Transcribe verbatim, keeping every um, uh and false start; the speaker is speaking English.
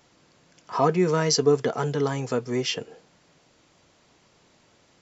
how do you rise above the underlying vibration